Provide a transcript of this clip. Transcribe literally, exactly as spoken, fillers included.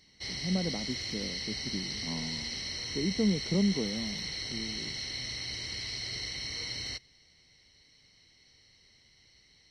해마다 맛있어요, 그 술이. 어. 일종의 그런 거예요. 그